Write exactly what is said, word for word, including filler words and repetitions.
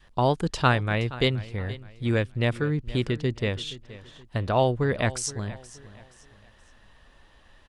All the time I have been here, you have never repeated a dish, and all were excellent.